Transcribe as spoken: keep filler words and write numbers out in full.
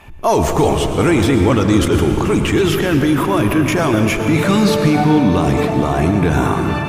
Of course, raising one of these little creatures can be quite a challenge because people like lying down.